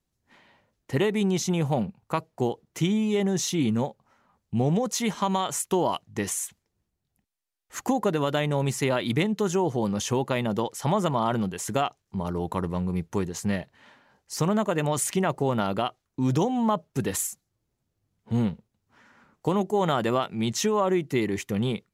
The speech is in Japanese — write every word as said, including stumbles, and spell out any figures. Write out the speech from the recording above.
テレビ西日本 ティーエヌシー の桃地浜ストアです。福岡で話題のお店やイベント情報の紹介など様々あるのですが、まあローカル番組っぽいですね。その中でも好きなコーナーがうどんマップです。うん。このコーナーでは道を歩いている人に